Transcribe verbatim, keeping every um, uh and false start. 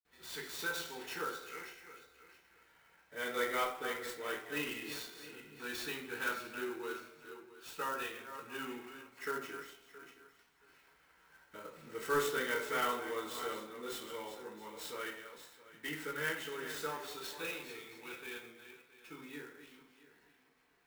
successful church. And they got things like these. They seem to have to do with starting new churches. Uh, the first thing I found was, um, and this was all from one site, be financially self-sustaining within two years.